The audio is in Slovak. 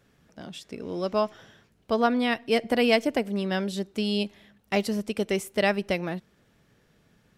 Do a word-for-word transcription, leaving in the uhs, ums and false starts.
štýlu, lebo podľa mňa, ja, teda ja ťa tak vnímam, že ty, aj čo sa týka tej stravy, tak máš